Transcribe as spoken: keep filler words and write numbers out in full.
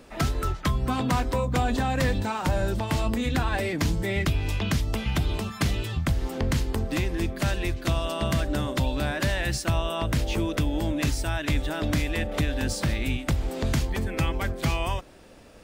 Tomato, gajareta, alba, milai, mbed. Din kalika na hogaresa, chudum ni sarib jamile phir sei.